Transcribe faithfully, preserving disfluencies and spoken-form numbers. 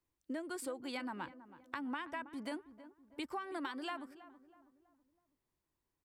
नों गोसोआव गैया नामा आं मा गाब बिदों बेखौ आंनो मानो लाबोखो